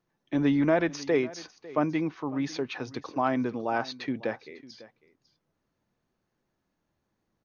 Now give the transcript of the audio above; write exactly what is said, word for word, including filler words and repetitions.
In the United States, funding for research has declined in the last two decades.